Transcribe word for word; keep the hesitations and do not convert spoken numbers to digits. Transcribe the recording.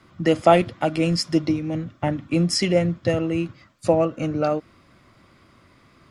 They fight against the demon and incidentally fall in love.